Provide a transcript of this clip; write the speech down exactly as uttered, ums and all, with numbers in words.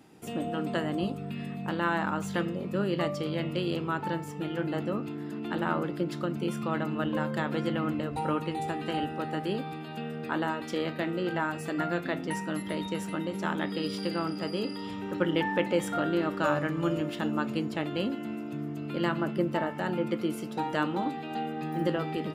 Smell ఉంటుందని. అలా అవసరం లేదు, ఇలా చేయండి, ఏమాత్రం స్మెల్ ఉండదు. అలా ఉడికించుకొని తీసుకోవడం వల్ల క్యాబేజీలో ఉండే ప్రోటీన్స్ అంతా వెళ్ళిపోతుంది. అలా చేయకండి, ఇలా సన్నగా కట్ చేసుకొని ఫ్రై చేసుకోండి, చాలా టేస్ట్గా ఉంటుంది. ఇప్పుడు లిడ్ పెట్టేసుకొని ఒక రెండు మూడు నిమిషాలు మగ్గించండి. ఇలా మగ్గిన తర్వాత లిడ్ తీసి చూద్దాము. ఇందులోకి